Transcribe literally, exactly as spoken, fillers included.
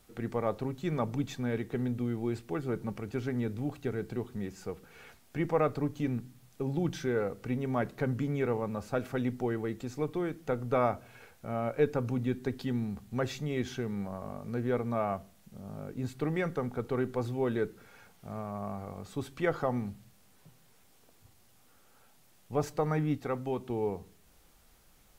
Препарат Рутин. Обычно я рекомендую его использовать на протяжении двух-трёх месяцев. Препарат Рутин лучше принимать комбинированно с альфа-липоевой кислотой. Тогда э, это будет таким мощнейшим, э, наверное, э, инструментом, который позволит э, с успехом восстановить работу